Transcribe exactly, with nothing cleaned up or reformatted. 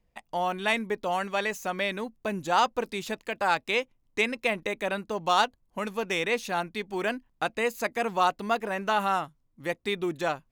online ਬਿਤਾਉਣ ਵਾਲੇ ਸਮੇਂ ਨੂੰ ਪੰਜਾਹ ਪ੍ਰਤੀਸ਼ਤ ਘਟਾ ਕੇ ਤਿੰਨ ਘੰਟੇ ਕਰਨ ਤੋਂ ਬਾਅਦ ਹੁਣ ਵਧੇਰੇ ਸ਼ਾਂਤੀਪੂਰਨ ਅਤੇ ਸਕਰਵਾਤਮਕ ਰਹਿੰਦਾ ਹਾਂ ਵਿਅਕਤੀ ਦੂਜਾ